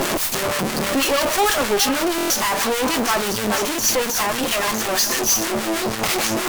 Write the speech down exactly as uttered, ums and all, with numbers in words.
The airport originally was operated by the United States Army Air Forces.